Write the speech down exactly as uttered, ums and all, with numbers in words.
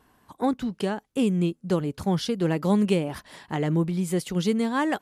en tout cas, est né dans les tranchées de la Grande Guerre. À la mobilisation générale,